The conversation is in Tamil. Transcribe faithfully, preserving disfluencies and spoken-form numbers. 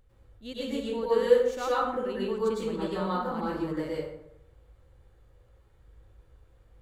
இது இப்போது ஷாப்லு ரிம்போச்சே மையமாக மாறியுள்ளது.